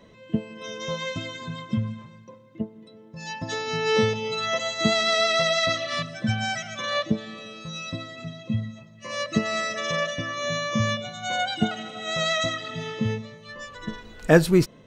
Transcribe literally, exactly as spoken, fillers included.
As we